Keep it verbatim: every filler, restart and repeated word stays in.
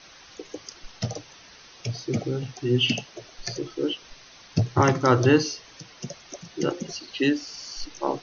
sıfır bir sıfır I P adres sekiz altı